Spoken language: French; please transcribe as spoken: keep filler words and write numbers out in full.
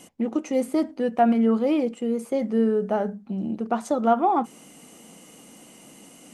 Du coup, tu essaies de t'améliorer et tu essaies de, d'a- de partir de l'avant.